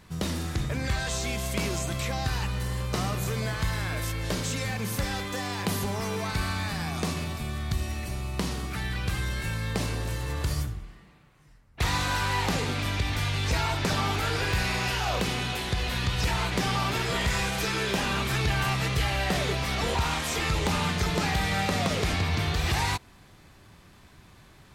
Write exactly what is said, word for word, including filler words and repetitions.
And now she feels the cut of the knife. She hadn't felt that for a while. I, you're gonna live. You're gonna live to love another day. Watch you walk away.